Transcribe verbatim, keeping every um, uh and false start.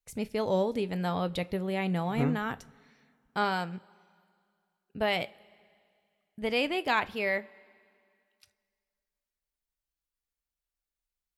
Makes me feel old, even though objectively I know I am mm-hmm. not. Um, but the day they got here,